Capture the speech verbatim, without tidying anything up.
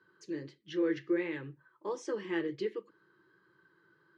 George Graham also had a difficult